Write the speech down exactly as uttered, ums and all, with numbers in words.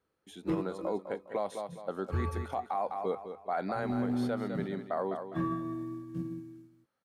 which is known as OPEC Plus, have agreed to cut output by nine point seven million barrels.